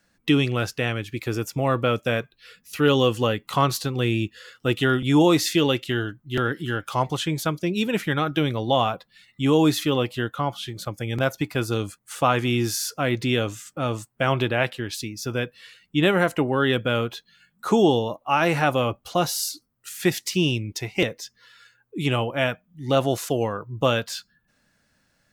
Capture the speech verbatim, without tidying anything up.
doing less damage, because it's more about that thrill of like constantly like you're you always feel like you're you're you're accomplishing something, even if you're not doing a lot. You always feel like you're accomplishing something, and that's because of five E's idea of of bounded accuracy, so that you never have to worry about, cool, I have a plus fifteen to hit, you know, at level four, but